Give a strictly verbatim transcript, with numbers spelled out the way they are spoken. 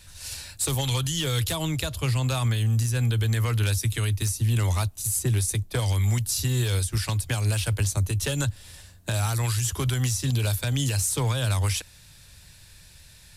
Ce vendredi, quarante-quatre gendarmes et une dizaine de bénévoles de la sécurité civile ont ratissé le secteur Moutier sous Chantemerle, La Chapelle-Saint-Étienne, allant jusqu'au domicile de la famille à Sauray à La Rochelle.